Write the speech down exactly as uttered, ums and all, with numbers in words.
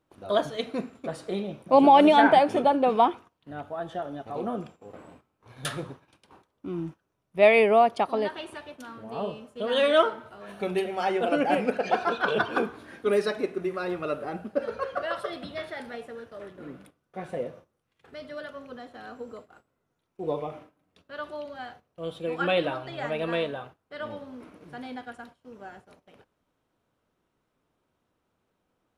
Class A. Class A ni. O mo ni antioxidant ba? Na kuan siya nya kaunon. Mm. Very raw chocolate. Kung nakay-sakit ma'am, wow. Di sila. Okay, no? Kung di maayo maladaan. Kung nakay-sakit, kung di maayo maladaan. Pero actually, di na siya advisable ka order. Kasi ya? Medyo wala pang muna siya, hugaw pa. Hugaw pa? Pero kung... Uh, oh, sige, gamay lang. Gamay gamay lang. Pero kung sanay na ka sa sugar, so okay lang.